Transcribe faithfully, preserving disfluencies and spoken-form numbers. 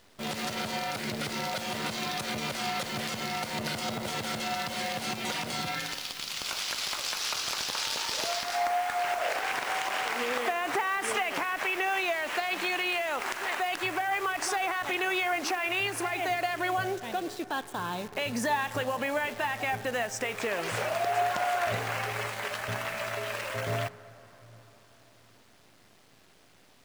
Fantastic. Happy New Year. Thank you to you. Thank you very much. Say Happy New Year in Chinese right there to everyone. Exactly. We'll be right back after this. Stay tuned.